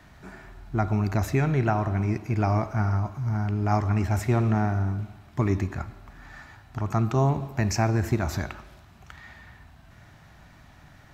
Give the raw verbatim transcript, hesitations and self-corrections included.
la comunicación y la, organi y la, uh, la organización uh, política. Por lo tanto, pensar, decir, hacer.